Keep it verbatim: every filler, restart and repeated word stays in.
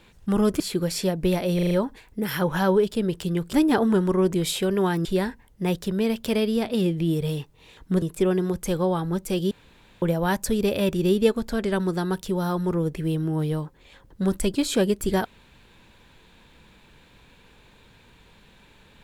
Mũrũthi ciugo cia mbĩa ĩyo na hau hau ĩkĩmĩkinyũkia. Mũthenya ũmwe mũrũthi ũcio nĩ wankia na ĩkĩmĩrekereria ĩthiĩre. Mũnyitirwo nĩ mũtego wa mũtegi ũrĩa watũire erirĩirie gũtwarĩra mũthamaki wao mũrũthi wĩ muoyo. Mũtegi ũcio agĩtiga